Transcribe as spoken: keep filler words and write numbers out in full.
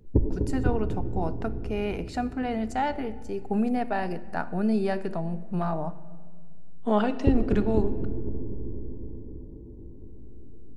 구체적으로 적고 어떻게 액션 플랜을 짜야 될지 고민해봐야겠다. 오늘 이야기 너무 고마워. 어, 하여튼, 그리고